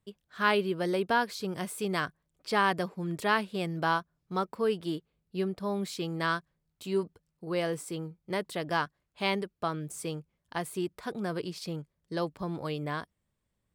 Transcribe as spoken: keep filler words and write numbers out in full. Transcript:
ꯍꯥꯏꯔꯤꯕ ꯂꯩꯕꯥꯛꯁꯤꯡ ꯑꯁꯤꯅ ꯆꯥꯗ ꯍꯨꯝꯗ꯭ꯔꯥ ꯍꯦꯟꯕ ꯃꯈꯣꯏꯒꯤ ꯌꯨꯝꯊꯣꯡꯁꯤꯡꯅ ꯇ꯭ꯌꯨꯕ ꯋꯦꯜꯁꯤꯡ ꯅꯠꯇ꯭ꯔꯒ ꯍꯦꯟꯗ ꯄꯝꯞꯁꯤꯡ ꯑꯁꯤ ꯊꯛꯅꯕ ꯏꯁꯤꯡ ꯂꯧꯐꯝ ꯑꯣꯏꯅ